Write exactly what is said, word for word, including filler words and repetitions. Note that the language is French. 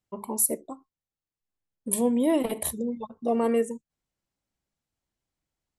Donc, on ne sait pas. Vaut mieux être dans dans ma maison.